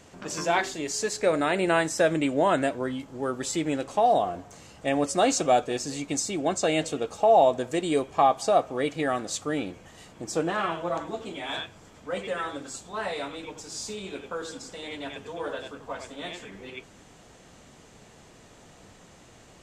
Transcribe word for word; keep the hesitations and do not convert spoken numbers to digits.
This is actually a Cisco ninety-nine seventy-one that we're, we're receiving the call on. And what's nice about this is you can see once I answer the call, the video pops up right here on the screen. And so now what I'm looking at, right there on the display, I'm able to see the person standing at the door that's requesting entry. They,